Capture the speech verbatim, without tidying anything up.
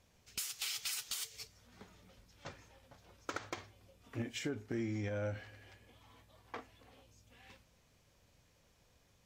It should be uh,